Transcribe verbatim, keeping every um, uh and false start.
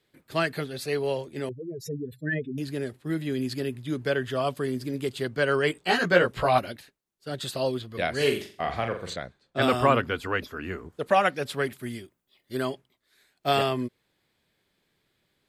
client comes and say, well, you know, we're going to send you to Frank and he's going to approve you and he's going to do a better job for you. He's going to get you a better rate and a better product. It's not just always about yes, rate. A hundred percent. And the product that's right for you. The product that's right for you, you know. Um,